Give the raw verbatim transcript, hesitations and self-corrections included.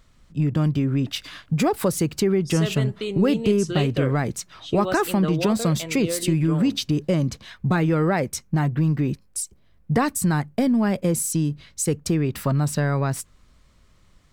you don dey reach. Drop for Secretariat Junction wey dey by the right. Waka from the Johnson Street till you reach the end. By your right na Green Gate. That's na N Y S C Secretariat for Nasarawa State.